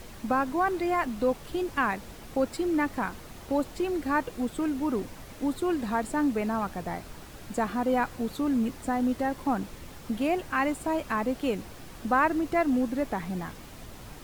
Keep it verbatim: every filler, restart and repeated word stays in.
ᱵᱟᱜᱽᱣᱟᱱ ᱨᱮᱭᱟᱜ ᱫᱚᱠᱷᱤᱱ ᱟᱨ ᱯᱚᱪᱷᱤᱢ ᱱᱟᱠᱷᱟ ᱯᱚᱪᱷᱤᱢ ᱜᱷᱟᱴ ᱩᱥᱩᱞ ᱵᱩᱨᱩ ᱩᱥᱩᱞ ᱫᱷᱟᱲᱥᱟᱝ ᱵᱮᱱᱟᱣ ᱟᱠᱟᱫᱟᱭ, ᱡᱟᱦᱟᱸ ᱨᱮᱭᱟᱜ ᱩᱥᱩᱞ ᱢᱤᱛᱥᱟᱭ ᱢᱤᱴᱟᱨ ᱠᱷᱚᱱ ᱜᱮᱞ ᱟᱨᱮᱥᱟᱭ ᱟᱨᱮᱜᱮᱞ ᱵᱟᱨ ᱢᱤᱴᱟᱨ ᱢᱩᱫᱽᱨᱮ ᱛᱟᱦᱮᱱᱟ ᱾